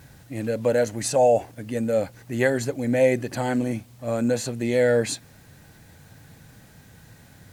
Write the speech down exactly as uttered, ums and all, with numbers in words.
And uh, but as we saw, again, the, the errors that we made, the timeliness of the errors,